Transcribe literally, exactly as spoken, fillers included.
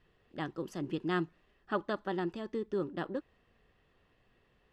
Đảng Cộng sản Việt Nam, học tập và làm theo tư tưởng đạo đức